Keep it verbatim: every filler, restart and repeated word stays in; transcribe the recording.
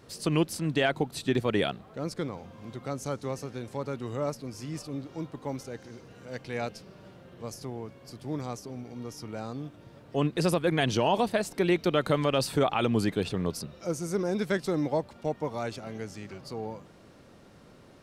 zu nutzen, der guckt sich die D V D an. Ganz genau. Und du kannst halt, du hast halt den Vorteil, du hörst und siehst und, und bekommst er, erklärt, was du zu tun hast, um, um das zu lernen. Und ist das auf irgendein Genre festgelegt oder können wir das für alle Musikrichtungen nutzen? Es ist im Endeffekt so im Rock-Pop-Bereich angesiedelt. So